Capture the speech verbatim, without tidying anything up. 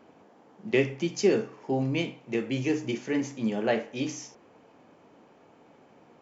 The teacher who made the biggest difference in your life is